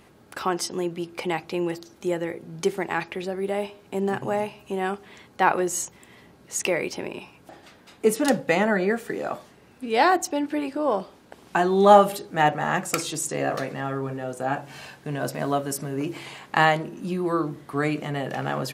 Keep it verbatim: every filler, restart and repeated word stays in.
constantly be connecting with the other different actors every day in that mm-hmm. way, you know, that was scary to me. It's been a banner year for you. Yeah, it's been pretty cool. I loved Mad Max. Let's just say that right now. Everyone knows that. Who knows me? I love this movie. And you were great in it, and I was